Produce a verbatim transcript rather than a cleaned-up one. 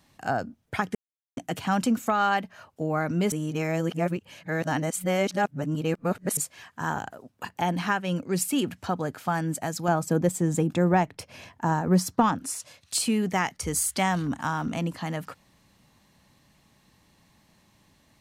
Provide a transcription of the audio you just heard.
uh, practicing accounting fraud or misleading uh, and having received public funds as well. So this is a direct uh, response to that to stem um, any kind of